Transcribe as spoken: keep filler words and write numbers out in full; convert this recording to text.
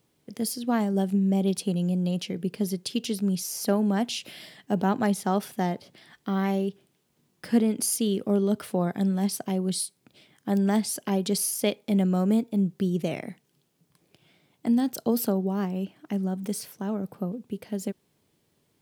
This is why I love meditating in nature, because it teaches me so much about myself that I couldn't see or look for unless I was unless I just sit in a moment and be there. And that's also why I love this flower quote, because it